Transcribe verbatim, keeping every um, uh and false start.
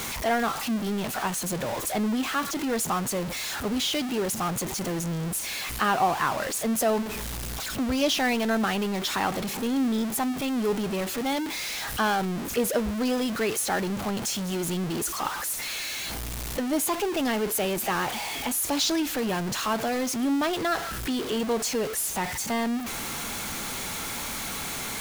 that are not convenient for us as adults. And we have to be responsive, or we should be responsive to those needs at all hours. And so reassuring and reminding your child that if they need something, you'll be there for them, um, is a really great starting point to using these clocks. The second thing I would say is that, especially for young toddlers, you might not be able to expect them